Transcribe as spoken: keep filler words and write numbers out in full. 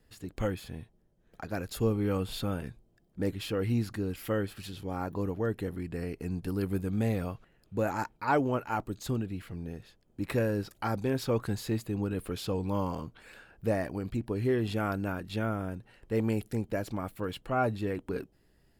person. I got a twelve-year-old son, making sure he's good first, which is why I go to work every day and deliver the mail. But I, I want opportunity from this because I've been so consistent with it for so long that when people hear John Not John, they may think that's my first project, but